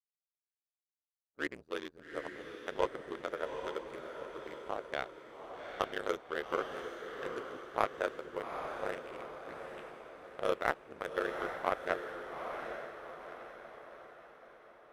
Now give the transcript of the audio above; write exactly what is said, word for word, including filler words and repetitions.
Greetings, ladies and gentlemen, and welcome to another episode of the Movie Podcast. I'm your host, Ray Berkman, and this is a podcast I'm going to be playing of actually my very first podcast.